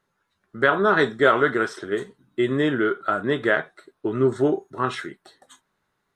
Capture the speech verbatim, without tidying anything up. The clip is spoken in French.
Bernard Edgar Le Graslay est né le à Néguac, au Nouveau-Brunswick.